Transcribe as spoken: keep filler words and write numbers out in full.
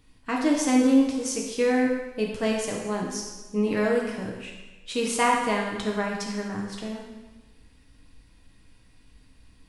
After sending to secure a place at once in the early coach, she sat down to write to her master.